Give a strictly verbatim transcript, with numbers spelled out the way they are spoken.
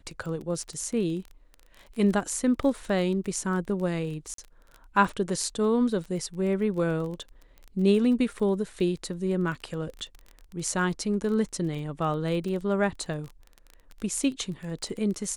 spectacle it was to see, in that simple fane beside the Wades, after the storms of this weary world, kneeling before the feet of the Immaculate, reciting the litany of Our Lady of Loretto, beseeching her to intercede